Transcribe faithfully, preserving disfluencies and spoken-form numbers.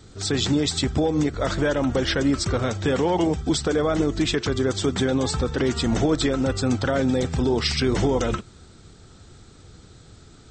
Знесці помнік ахвярам бальшавіцкага тэрору, усталяваны ў тысяча дзевяцьсот дзевяноста трэцім годзе на цэнтральнай плошчы гораду.